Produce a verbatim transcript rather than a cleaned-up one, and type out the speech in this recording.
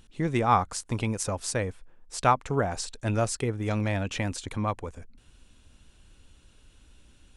Here the ox, thinking itself safe, stopped to rest, and thus gave the young man a chance to come up with it.